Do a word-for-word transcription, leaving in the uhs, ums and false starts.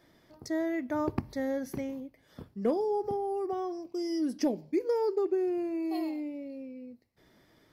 Doctor, doctor said, no more monkeys jumping on the bed.